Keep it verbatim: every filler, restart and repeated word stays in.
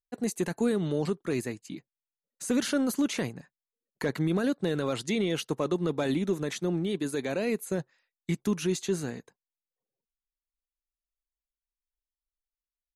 вероятности такое может произойти. Совершенно случайно. Как мимолетное наваждение, что подобно болиду в ночном небе загорается и тут же исчезает.